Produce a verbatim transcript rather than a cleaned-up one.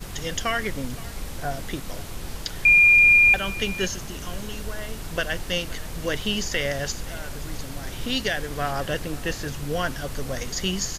in targeting uh, people. I don't think this is the only way, but I think what he says, uh, the reason why he got involved, I think this is one of the ways. He's